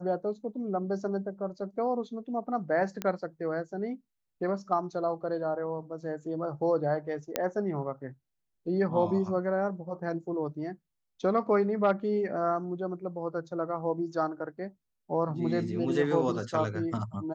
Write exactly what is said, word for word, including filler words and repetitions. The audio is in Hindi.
गया था उसको तुम लंबे समय तक कर सकते हो, और उसमें तुम अपना बेस्ट कर सकते हो। ऐसा नहीं कि बस काम चलाओ करे जा रहे हो, बस ऐसे ही बस हो जाए कैसी, ऐसा नहीं होगा फिर। तो ये हॉबीज हाँ वगैरह यार बहुत हेल्पफुल होती हैं। चलो कोई नहीं, बाकी अ, मुझे मतलब बहुत अच्छा लगा हॉबीज जान करके, और जी मुझे भी जी, मेरी मुझे भी बहुत हॉबीज अच्छा लगा। काफी हाँ हाँ।